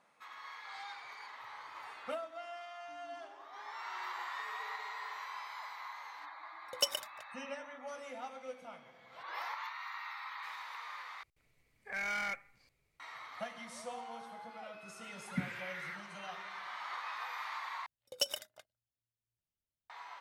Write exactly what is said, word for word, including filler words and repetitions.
Did everybody have a good time? Uh. Thank you so much for coming out to see us tonight, guys. It means a lot.